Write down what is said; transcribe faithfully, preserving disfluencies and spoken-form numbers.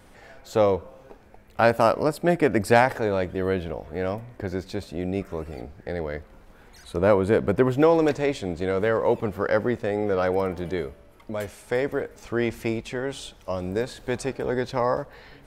So I thought, let's make it exactly like the original, you know, because it's just unique looking. Anyway, so that was it. But there was no limitations, you know, they were open for everything that I wanted to do. My favorite three features on this particular guitar